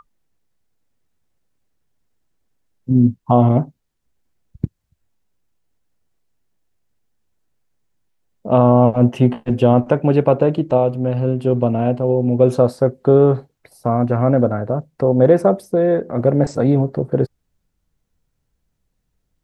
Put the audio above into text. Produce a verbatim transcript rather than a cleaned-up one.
हम्म, हाँ हाँ। आ, ठीक है, जहाँ तक मुझे पता है कि ताजमहल जो बनाया था वो मुगल शासक शाहजहां ने बनाया था, तो मेरे हिसाब से अगर मैं सही हूँ तो फिर